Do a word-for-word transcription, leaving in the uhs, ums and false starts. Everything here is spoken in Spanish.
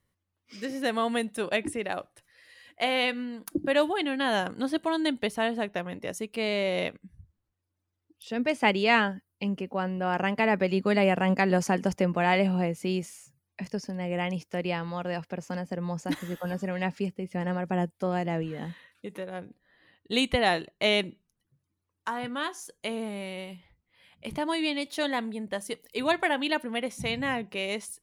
This is the moment to exit out. Eh, pero bueno, nada, no sé por dónde empezar exactamente, así que... Yo empezaría en que cuando arranca la película y arrancan los saltos temporales, vos decís, esto es una gran historia de amor de dos personas hermosas que se conocen en una fiesta y se van a amar para toda la vida. Literal. Literal. Eh, además, eh, está muy bien hecho la ambientación. Igual para mí la primera escena, que es